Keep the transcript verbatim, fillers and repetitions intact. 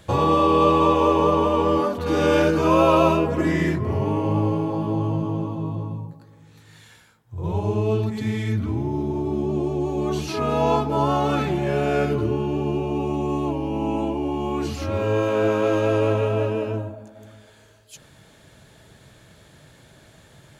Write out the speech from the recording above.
O Ty dobry Bóg, o Ty duszo moje dusze.